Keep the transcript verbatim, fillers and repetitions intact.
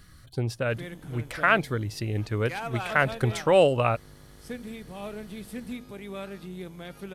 Instead, we can't really see into it. We can't control that.